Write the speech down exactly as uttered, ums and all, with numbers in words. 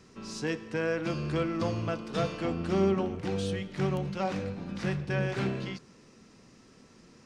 C'est elle que l'on matraque, que l'on poursuit, que l'on traque. C'est elle qui...